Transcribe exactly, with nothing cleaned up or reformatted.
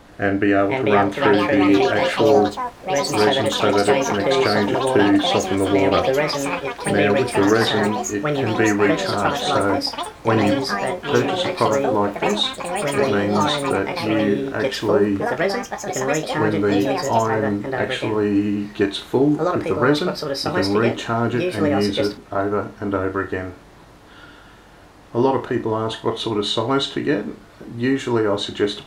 and be able and to be run able through to run the actual resin, resin so that it can exchange it to soften the water. Now with the resin it can be recharged, so when you purchase a product like this, it means that you actually, when the iron actually gets full with the resin, you can recharge it and use it over and over again. A lot of people ask what sort of size to get. Usually I suggest